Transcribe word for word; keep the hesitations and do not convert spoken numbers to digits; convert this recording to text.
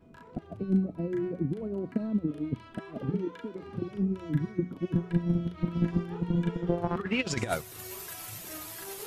in a royal family uh, who stood at colonial youth years ago.